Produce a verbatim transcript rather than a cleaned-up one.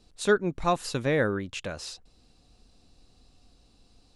Certain puffs of air reached us.